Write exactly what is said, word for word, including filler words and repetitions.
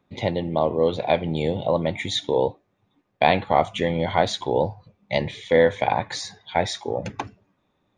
He attended Melrose Avenue Elementary School, Bancroft Junior High School, and Fairfax High School.